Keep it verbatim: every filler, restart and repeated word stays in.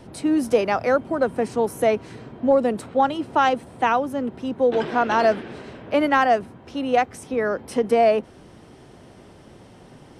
Tuesday. Now, airport officials say more than twenty-five thousand people will come out of in and out of P D X here today.